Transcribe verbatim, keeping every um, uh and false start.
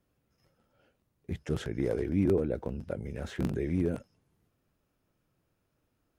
Esto sería debido a la contaminación debida